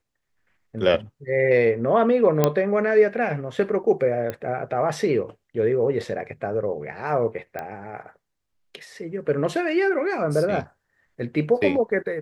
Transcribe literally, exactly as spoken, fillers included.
claro. Entonces, no, amigo, no tengo a nadie atrás, no se preocupe, está, está vacío. Yo digo, oye, ¿será que está drogado, que está, qué sé yo? Pero no se veía drogado, en Sí, verdad. El tipo sí, como que te,